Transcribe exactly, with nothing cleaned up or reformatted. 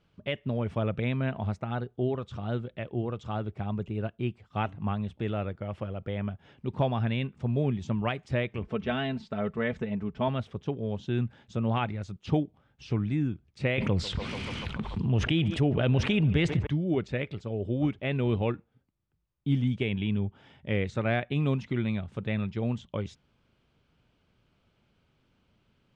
atten-årig fra Alabama og har startet otteogtredive af otteogtredive kampe. Det er der ikke ret mange spillere, der gør for Alabama. Nu kommer han ind formodentlig som right tackle for Giants, der jo draftede Andrew Thomas for to år siden, så nu har de altså to solide tackles. Måske de to, altså måske den bedste duo af tackles overhovedet af noget hold i ligaen lige nu. Så der er ingen undskyldninger for Daniel Jones, og